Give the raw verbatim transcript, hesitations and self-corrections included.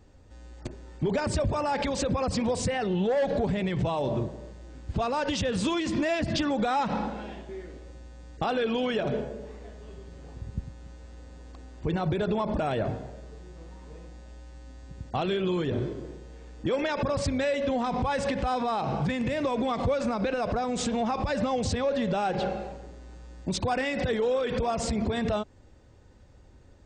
No lugar de eu falar aqui, você fala assim: você é louco, Renivaldo. Falar de Jesus neste lugar. Aleluia. Foi na beira de uma praia. Aleluia. Eu me aproximei de um rapaz que estava vendendo alguma coisa na beira da praia. Um, um rapaz não, um senhor de idade, uns quarenta e oito a cinquenta anos.